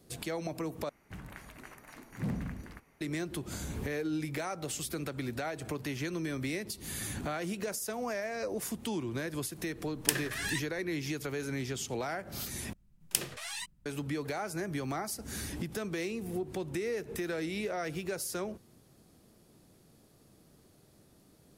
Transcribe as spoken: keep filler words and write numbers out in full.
que é uma preocupação. Alimento é, ligado à sustentabilidade, protegendo o meio ambiente, a irrigação é o futuro, né? De você ter, poder gerar energia através da energia solar, através do biogás, né? Biomassa, e também poder ter aí a irrigação